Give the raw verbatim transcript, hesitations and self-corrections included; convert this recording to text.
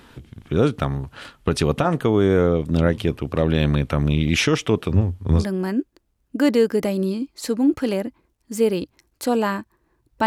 там противотанковые ракеты управляемые, там и еще что-то. Ну, нас... गोदो गोदायनि सुबुंफोलेर जेरै चला